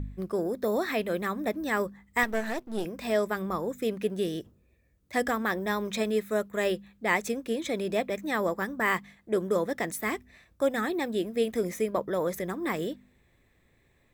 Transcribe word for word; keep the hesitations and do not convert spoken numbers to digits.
Cũ tố hay nổi nóng đánh nhau, Amber Heard diễn theo văn mẫu phim kinh dị. Thời còn mặn nồng, Jennifer Grey đã chứng kiến Johnny Depp đánh nhau ở quán bar, đụng độ với cảnh sát. Cô nói nam diễn viên thường xuyên bộc lộ sự nóng nảy.